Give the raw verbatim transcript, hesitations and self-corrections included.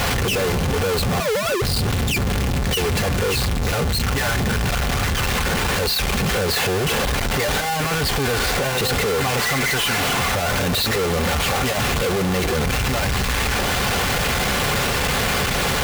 Were those, were those modifieds to protect those cubs? Yeah. As, as food? Yeah, uh, not as food, as, uh, just kill them. Not as competition. Right, and just kill them. Yeah. They wouldn't eat them. No.